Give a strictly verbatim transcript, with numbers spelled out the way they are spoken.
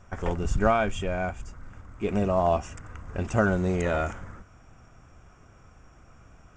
this drive shaft, getting it off, and turning the uh,